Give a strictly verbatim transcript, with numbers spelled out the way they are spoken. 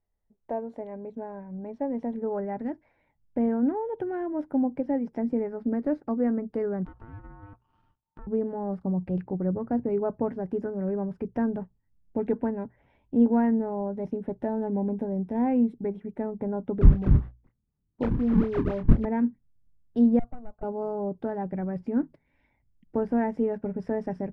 sentados en la misma mesa, de esas luego largas, pero no, no tomábamos como que esa distancia de dos metros. Obviamente durante tuvimos como que el cubrebocas, pero igual por ratitos nos lo íbamos quitando, porque bueno, igual nos desinfectaron al momento de entrar y verificaron que no tuviéramos pues sí, de enfermera. Y ya cuando acabó toda la grabación, pues ahora sí los profesores se acercaron